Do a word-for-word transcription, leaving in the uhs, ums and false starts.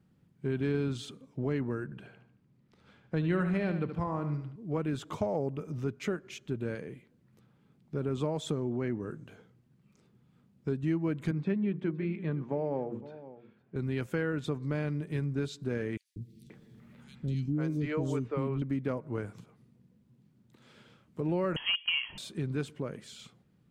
it is wayward. And your hand upon what is called the church today, that is also wayward. That you would continue to be involved in the affairs of men in this day and deal with those to be dealt with. But Lord, in this place,